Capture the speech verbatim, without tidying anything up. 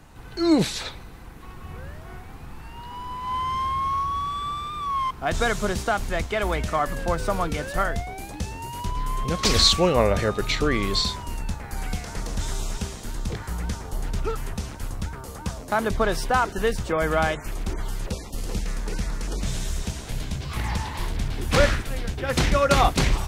Oof! I'd better put a stop to that getaway car before someone gets hurt. Nothing to swing on out here but trees. Time to put a stop to this joyride. Quick! Just showed up!